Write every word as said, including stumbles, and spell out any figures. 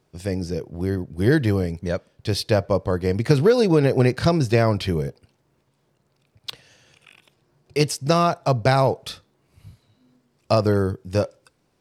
the things that we're we're doing yep. to step up our game. Because really, when it when it comes down to it, it's not about other the